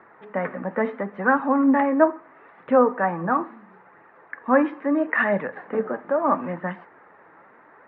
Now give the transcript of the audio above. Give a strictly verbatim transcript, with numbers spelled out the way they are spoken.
私たちは本来の教会の本質に帰るということを目指して